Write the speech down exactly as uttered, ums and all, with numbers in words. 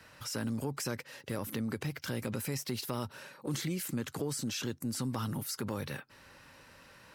nach seinem Rucksack, der auf dem Gepäckträger befestigt war, und schlief mit großen Schritten zum Bahnhofsgebäude.